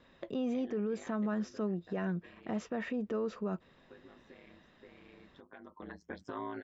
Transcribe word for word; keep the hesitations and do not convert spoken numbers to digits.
Easy to lose someone so young, especially those who are chocando con las personas.